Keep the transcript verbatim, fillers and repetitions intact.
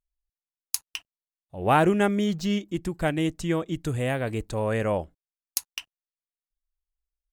Waru na minji itukanĩtio ituheaga gĩtoero.